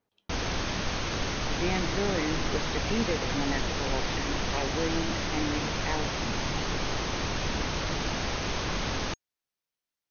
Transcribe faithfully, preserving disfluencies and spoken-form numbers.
Dan Drury was defeated in the next election by William Henry Allison.